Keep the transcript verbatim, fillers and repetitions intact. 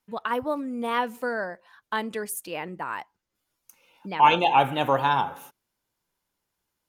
Well, I will never understand that. Never. I ne- I've never have.